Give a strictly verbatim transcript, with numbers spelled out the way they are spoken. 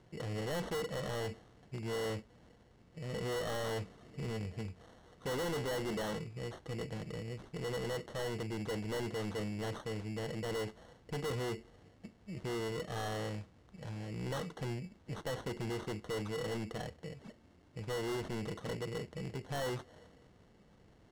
Según de ayuda, en el time to be judgmental and lasting, that is, people who, who are uh, not con- especially conducive to your own practice, it's very easy to credit it, and because